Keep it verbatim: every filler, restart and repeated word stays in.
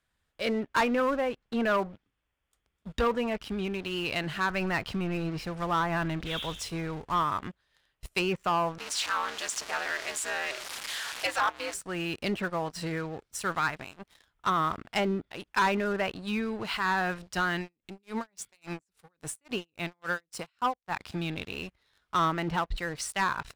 and I know that, you know, building a community and having that community to rely on and be able to um, face all these challenges together is a is obviously integral to surviving. Um, and I know that you have done numerous things for the city in order to help that community um, and help your staff.